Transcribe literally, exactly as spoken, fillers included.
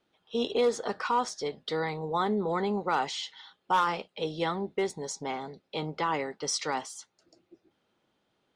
He is accosted during one morning rush by a young businessman in dire distress.